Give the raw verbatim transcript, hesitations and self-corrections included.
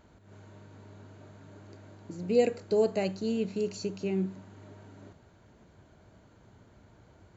сбер кто такие фиксики